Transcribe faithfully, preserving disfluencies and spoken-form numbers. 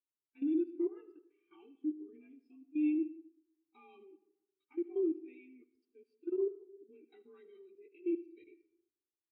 And then as far as how to organize something, um, I follow the same system whenever I go into any space.